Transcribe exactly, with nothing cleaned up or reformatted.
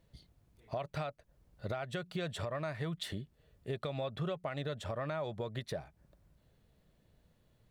ଅର୍ଥାତ୍ ରାଜକୀୟ ଝରଣା ହେଉଛି ଏକ ମଧୁର ପାଣିର ଝରଣା ଓ ବଗିଚା ।